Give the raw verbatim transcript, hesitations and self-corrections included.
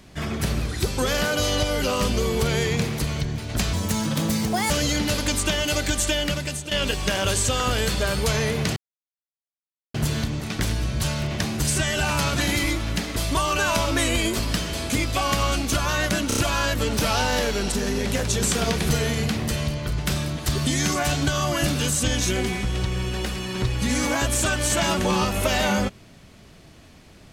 Red alert on the way. Well, you never could stand, never could stand, never could stand it that I saw it that way. C'est la vie, mon ami. Keep on driving, driving, driving till you get yourself free. You had no indecision. You had such savoir-faire.